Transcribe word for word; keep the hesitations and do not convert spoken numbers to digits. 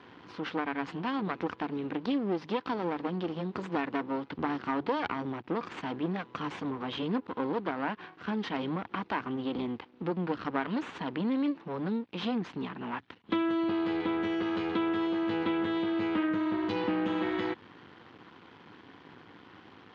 Катышуучулар арасында алматылыктар менен бирге өзге калалардан келген кыздар да болду. Байкауда алматылык Сабина Касымова жеңип, Улуу Дала ханшайымы атагын иеленди. Бүгүнкү кабарыбыз Сабина мен онун жеңисине арналат.